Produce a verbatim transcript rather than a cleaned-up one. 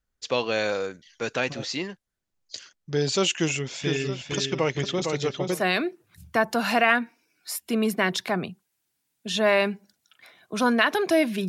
Sport, euh, peut-être ouais. aussi. Ben, sache que je fais, je fais presque pareil avec toi, c'est-à-dire qu'en fait... Táto hra s tými značkami. Že už len na tom to je vidieť.